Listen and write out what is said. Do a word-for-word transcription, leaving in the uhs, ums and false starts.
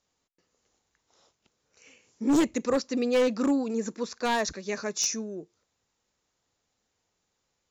Нет, ты просто меня игру не запускаешь как я хочу.